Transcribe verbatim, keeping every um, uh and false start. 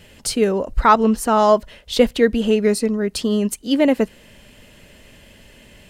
to problem solve, shift your behaviors and routines, even if it's